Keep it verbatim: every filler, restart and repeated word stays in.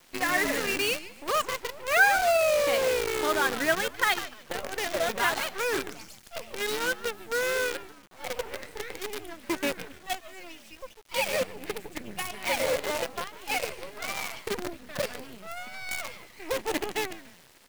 We are, sweetie. Okay, hold on really tight. I love the fruit. I love the fruit.